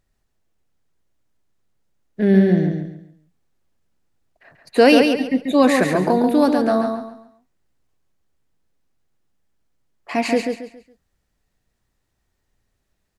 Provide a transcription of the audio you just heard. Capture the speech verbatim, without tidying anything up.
嗯，所以是做什么工作的呢？他是